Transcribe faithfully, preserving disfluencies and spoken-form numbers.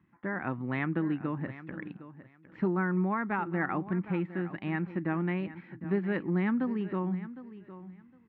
of Lambda Legal History. To learn more about their open cases and to donate, visit lambda legal